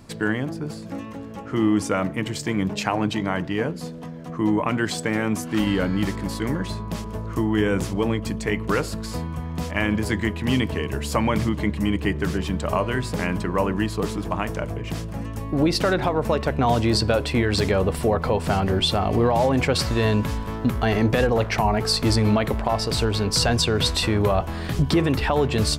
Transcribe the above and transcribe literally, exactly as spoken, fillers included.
experiences, who's um, interesting in challenging ideas, who understands the uh, need of consumers, who is willing to take risks, and is a good communicator, someone who can communicate their vision to others and to rally resources behind that vision. We started Hoverflight Technologies about two years ago, the four co-founders. Uh, we were all interested in uh, embedded electronics, using microprocessors and sensors to uh, give intelligence